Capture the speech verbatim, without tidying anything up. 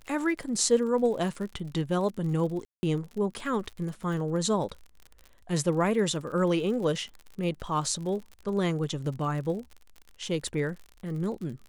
Every considerable effort to develop a noble idiom will count in the final result, as the writers of early English made possible the language of the Bible, Shakespeare, and Milton.